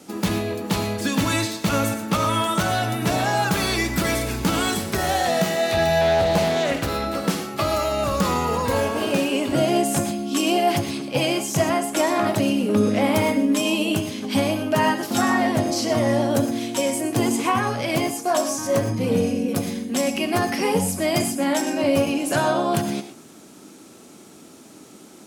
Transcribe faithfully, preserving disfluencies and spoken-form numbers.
Making our Christmas memories. Oh.